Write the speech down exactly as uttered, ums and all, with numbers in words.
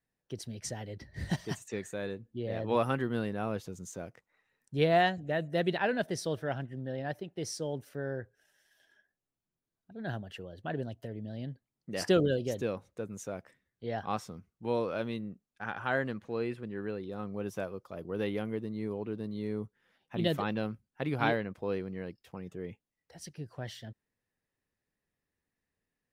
gets me excited. Gets too excited. Yeah. yeah. Well, a hundred million dollars doesn't suck. Yeah, that that'd be. I don't know if they sold for a hundred million. I think they sold for. I don't know how much it was. Might have been like thirty million. Yeah, still really good. Still doesn't suck. Yeah, awesome. Well, I mean, hiring employees when you're really young. What does that look like? Were they younger than you? Older than you? How do you, you know, find the, them? How do you hire yeah, an employee when you're like twenty-three? That's a good question.